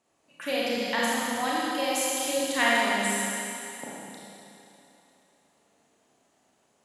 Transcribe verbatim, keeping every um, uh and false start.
created as a Monica's Q titles.